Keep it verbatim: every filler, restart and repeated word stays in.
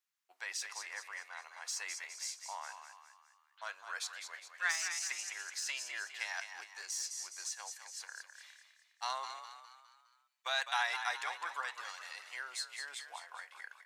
basically every amount of my savings on on rescuing this right. senior senior cat with this with this health concern. Um, but I, I don't regret doing it, and here's here's why right here.